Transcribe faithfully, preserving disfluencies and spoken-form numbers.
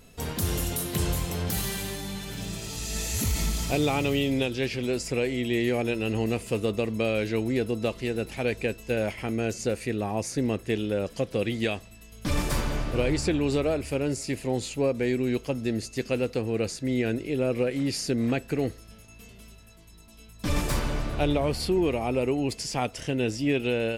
العناوين: الجيش الإسرائيلي يعلن أنه نفذ ضربة جوية ضد قيادة حركة حماس في العاصمة القطرية. رئيس الوزراء الفرنسي فرانسوا بيرو يقدم استقالته رسميا إلى الرئيس ماكرون. العثور على رؤوس تسعة خنازير